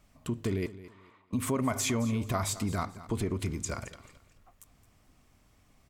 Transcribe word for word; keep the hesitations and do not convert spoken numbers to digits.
tutte le informazioni e i tasti da poter utilizzare.